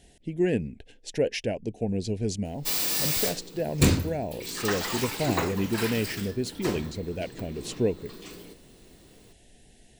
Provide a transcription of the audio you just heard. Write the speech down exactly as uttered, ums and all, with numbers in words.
He grinned, stretched out the corners of his mouth, and pressed down his brows so as to defy any divination of his feelings under that kind of stroking.